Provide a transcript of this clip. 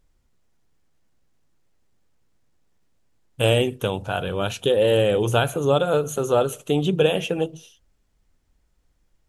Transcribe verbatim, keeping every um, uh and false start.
É, então, cara, eu acho que é usar essas horas, essas horas que tem de brecha, né?